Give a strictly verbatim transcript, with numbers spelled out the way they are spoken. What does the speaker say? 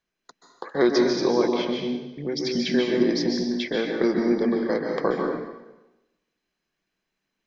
Prior to his election, he was teacher liaison chair for the New Democratic Party.